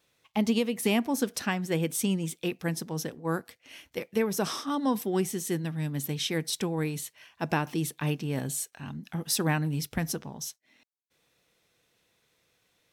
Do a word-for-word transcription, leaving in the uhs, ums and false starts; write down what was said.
And to give examples of times they had seen these eight principles at work, there, there was a hum of voices in the room as they shared stories about these ideas um, surrounding these principles.